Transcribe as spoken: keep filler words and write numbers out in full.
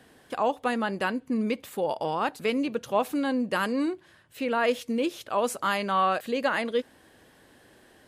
Auch bei Mandanten mit vor Ort, wenn die Betroffenen dann vielleicht nicht aus einer Pflegeeinrichtung